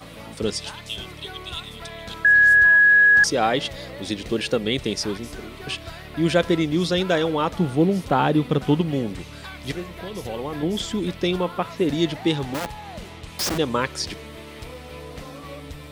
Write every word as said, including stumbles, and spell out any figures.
Francisco sociais, os editores também têm seus empregos, e o Japeri News ainda é um ato voluntário para todo mundo. De vez em quando rola um anúncio e tem uma parceria de permuta Cinemax de